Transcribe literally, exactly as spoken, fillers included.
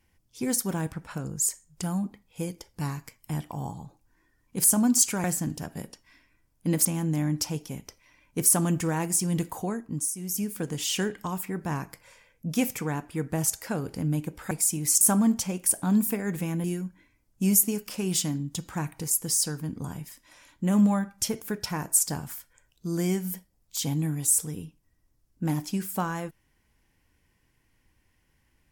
Here's what I propose. Don't hit back at all. If someone's present of it, and if stand there and take it, if someone drags you into court and sues you for the shirt off your back, gift wrap your best coat and make a price you, someone takes unfair advantage of you, use the occasion to practice the servant life. No more tit-for-tat stuff. Live generously. Matthew five.